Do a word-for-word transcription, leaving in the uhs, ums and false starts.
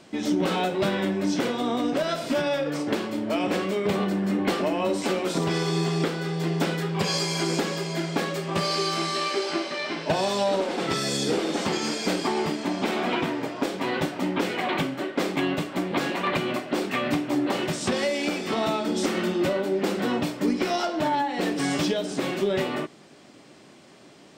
These wildlands, you're the first on the moon, also all so save us alone, your life's just a blink.